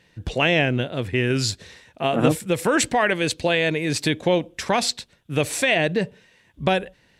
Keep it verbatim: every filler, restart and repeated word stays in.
plan of his. Uh, uh-huh. the, the first part of his plan is to, quote, trust the Fed, but